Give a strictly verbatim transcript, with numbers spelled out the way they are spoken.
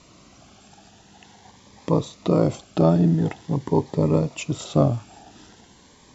поставь таймер на полтора часа